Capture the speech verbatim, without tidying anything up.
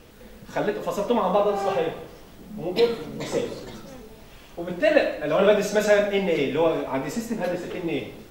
خليت فصلتهم عن بعض اصبح ايه؟ موجب وسالب. وبالتالي لو انا بدرس مثلا ان ايه اللي هو عندي سيستم هدرس الان ايه